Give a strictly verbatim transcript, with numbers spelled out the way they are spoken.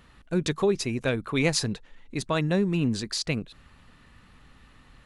Odocoite, though quiescent, is by no means extinct.